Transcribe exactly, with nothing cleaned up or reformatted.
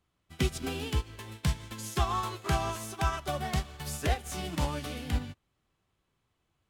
Пітьмі сон про сватове в серці моїм.